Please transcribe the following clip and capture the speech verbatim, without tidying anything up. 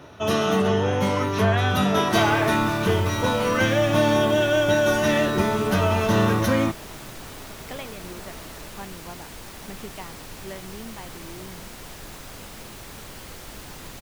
ก็เลยเรียนรู้จากข้อนี้ว่าแบบมันคือการ learning by doing